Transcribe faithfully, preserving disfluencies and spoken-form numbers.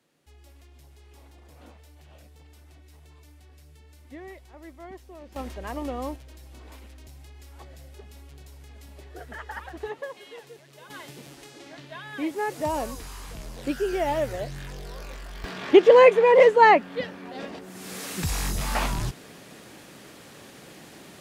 Do a reversal or something, I don't know. You're done. You're done. He's not done. He can get out of it. Get your legs around his leg! Yeah.